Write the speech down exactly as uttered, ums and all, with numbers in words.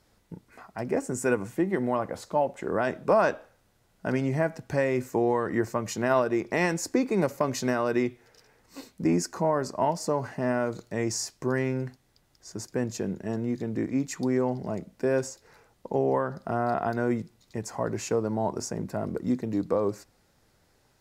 I guess instead of a figure, more like a sculpture, right? But, I mean, you have to pay for your functionality. And speaking of functionality, these cars also have a spring suspension, and you can do each wheel like this, or uh, I know you, it's hard to show them all at the same time, but you can do both.